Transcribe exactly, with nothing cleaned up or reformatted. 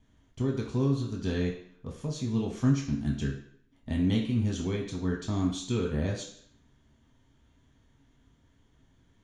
Toward the close of the day a fussy little Frenchman entered, and making his way to where Tom stood, asked